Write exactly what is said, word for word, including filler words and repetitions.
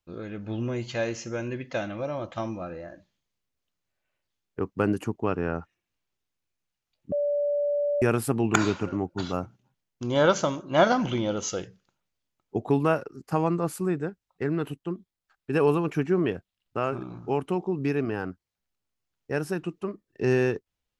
Öyle bulma hikayesi bende bir tane var ama tam var yani. Yok bende çok var ya. Yarasa buldum götürdüm okulda. Yarasa mı? Nereden buldun yarasayı? Okulda tavanda asılıydı. Elimle tuttum. Bir de o zaman çocuğum ya. Daha Ha. ortaokul birim yani. Yarasayı tuttum. Ee,